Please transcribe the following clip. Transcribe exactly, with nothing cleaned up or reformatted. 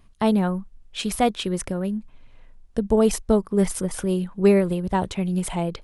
I know. She said she was going. The boy spoke listlessly, wearily, without turning his head.